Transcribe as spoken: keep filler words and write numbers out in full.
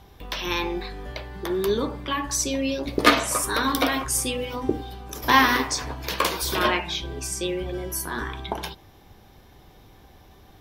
can look like cereal, sound like cereal, but it's not actually cereal inside.